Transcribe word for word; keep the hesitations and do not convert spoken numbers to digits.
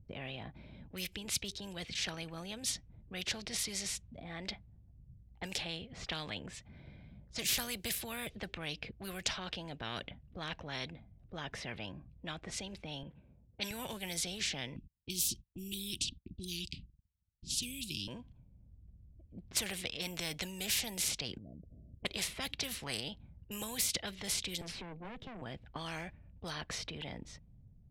area. We've been speaking with Shelley Williams, Rachel D'Souza, and M K Stallings. So Shelley, before the break, we were talking about black lead, black serving, not the same thing. And your organization is not black serving, sort of in the, the mission statement. But effectively, most of the students you're working with are black students.